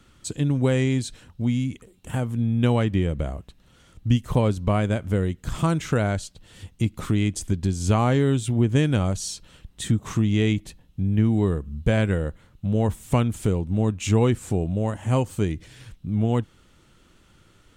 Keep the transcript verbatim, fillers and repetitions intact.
in ways we have no idea about, because by that very contrast, it creates the desires within us to create newer, better, more fun-filled, more joyful, more healthy, more